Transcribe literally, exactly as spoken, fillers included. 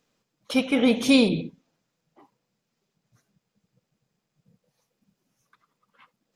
Kikeriki